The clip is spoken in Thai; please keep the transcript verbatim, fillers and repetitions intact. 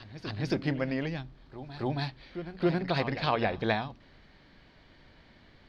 ให้สื่อพิมพ์วันนี้หรือยังรู้ไหมรู้ไหมเรื่องนั้นกลายเป็นข่าวใหญ่ไปแล้ว